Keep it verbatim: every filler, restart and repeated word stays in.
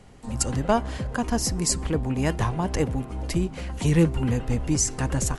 მიწოდება, გათასვისუფლებულია დამატებითი ღირებულებების გადასახადები.